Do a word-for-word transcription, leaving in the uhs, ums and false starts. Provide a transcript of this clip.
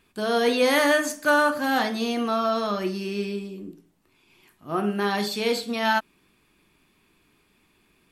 To jest, kochani moi, ona się śmiała.